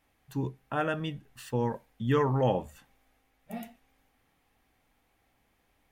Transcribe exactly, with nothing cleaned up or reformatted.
to Alameda for your love.